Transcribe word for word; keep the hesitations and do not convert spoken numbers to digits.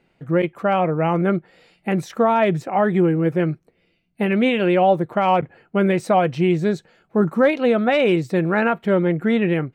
a great crowd around them, and scribes arguing with him. And immediately all the crowd, when they saw Jesus, were greatly amazed and ran up to him and greeted him.